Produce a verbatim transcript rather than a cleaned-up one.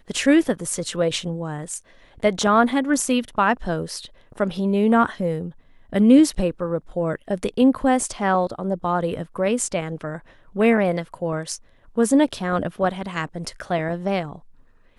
The truth of the situation was that John had received by post, from he knew not whom, a newspaper report of the inquest held on the body of Grace Danver, wherein, of course, was an account of what had happened to Clara Vale.